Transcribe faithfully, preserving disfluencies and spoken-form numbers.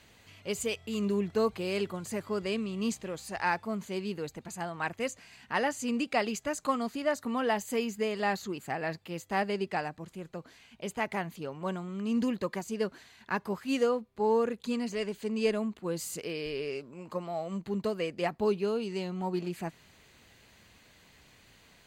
Ese indulto que el Consejo de Ministros ha concedido este pasado martes a las sindicalistas conocidas como las Seis de la Suiza, a las que está dedicada, por cierto, esta canción. Bueno, un indulto que ha sido acogido por quienes le defendieron pues eh, como un punto de, de apoyo y de movilización.